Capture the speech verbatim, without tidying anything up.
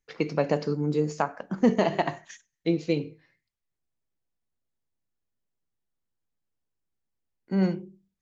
porque tu vai estar todo mundo de ressaca. Enfim. Hum.